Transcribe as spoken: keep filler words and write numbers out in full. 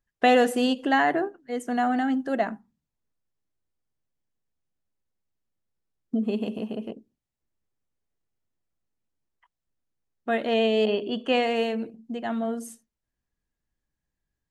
Pero sí, claro, es una buena aventura. Por- eh, y que, digamos,